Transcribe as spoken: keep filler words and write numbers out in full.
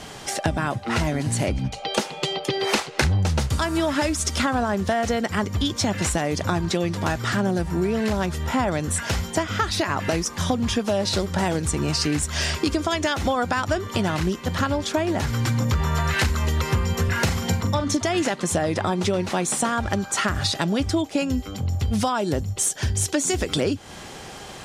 about parenting. I'm your host, Caroline Verdon, and each episode I'm joined by a panel of real-life parents to hash out those controversial parenting issues. You can find out more about them in our Meet the Panel trailer. On today's episode, I'm joined by Sam and Tash, and we're talking violence, specifically